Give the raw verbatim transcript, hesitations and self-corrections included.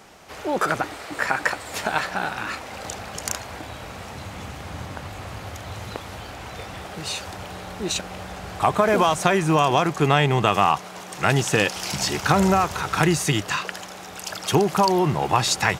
おお、かかったかかったよいしょよいしょ。かかればサイズは悪くないのだが、何せ時間がかかりすぎた。超過を伸ばしたい。